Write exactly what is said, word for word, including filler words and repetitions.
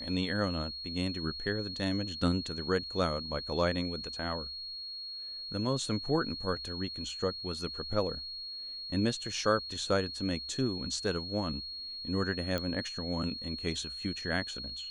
and the aeronaut began to repair the damage done to the Red Cloud by colliding with the tower. The most important part to reconstruct was the propeller, and Mister Sharp decided to make two instead of one in order to have an extra one in case of future accidents.